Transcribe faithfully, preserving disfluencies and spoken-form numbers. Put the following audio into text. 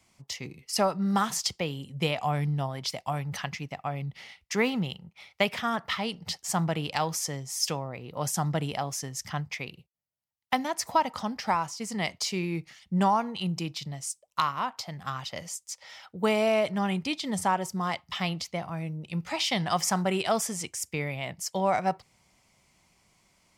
too. So it must be their own knowledge, their own country, their own dreaming. They can't paint somebody else's story or somebody else's country. And that's quite a contrast, isn't it, to non-Indigenous art and artists, where non-Indigenous artists might paint their own impression of somebody else's experience or of a